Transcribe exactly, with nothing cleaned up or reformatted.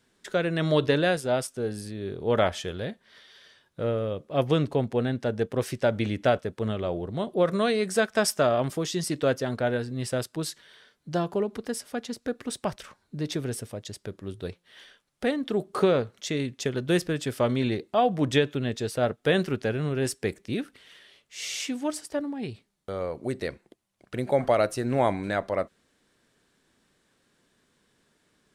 care ne modelează astăzi orașele, având componenta de profitabilitate până la urmă, ori noi exact asta, am fost și în situația în care ni s-a spus, da, acolo puteți să faceți P plus patru. De ce vreți să faceți P plus doi? Pentru că cei, cele douăsprezece familii au bugetul necesar pentru terenul respectiv și vor să stea numai ei. Uh, uite, prin comparație nu am neapărat